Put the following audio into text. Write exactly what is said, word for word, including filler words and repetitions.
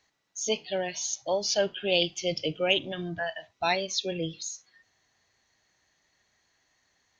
Sicarius also created a great number of bas reliefs.